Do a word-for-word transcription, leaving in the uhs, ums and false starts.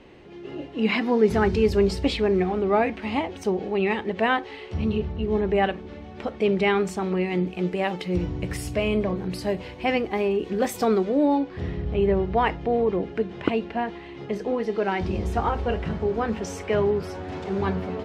you have all these ideas, when, especially when you're on the road perhaps, or when you're out and about, and you, you want to be able to put them down somewhere and, and be able to expand on them. So having a list on the wall, either a whiteboard or big paper, is always a good idea. So I've got a couple, one for skills and one for